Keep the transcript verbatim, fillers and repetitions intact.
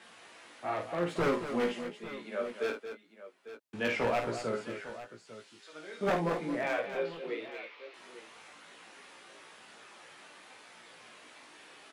Uh, first of which was the, you know, the, the, you know, the initial episode. So the news I'm looking at this week